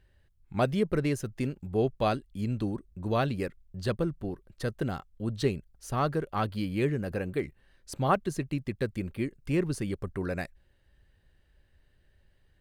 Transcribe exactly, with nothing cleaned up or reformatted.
மத்தியப் பிரதேசத்தின் போபால், இந்தூர், குவாலியர், ஜபல்பூர், சத்னா, உஜ்ஜைன், சாகர் ஆகிய ஏழு நகரங்கள் ஸ்மார்ட் சிட்டி திட்டத்தின் கீழ் தேர்வு செய்யப்பட்டுள்ளன.